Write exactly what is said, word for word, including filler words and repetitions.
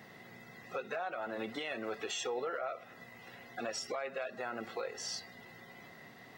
Put that on, and again with the shoulder up, and I slide that down in place.